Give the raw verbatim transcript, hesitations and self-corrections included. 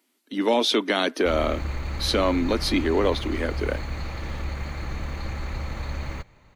You've also got uh, some, let's see here, what else do we have today?